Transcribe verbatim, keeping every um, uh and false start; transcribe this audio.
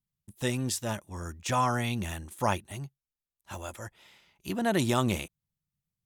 things that were jarring and frightening. However, even at a young age,